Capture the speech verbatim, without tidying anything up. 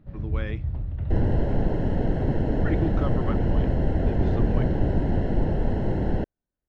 out of the way. Pretty cool cover by Point. At some point.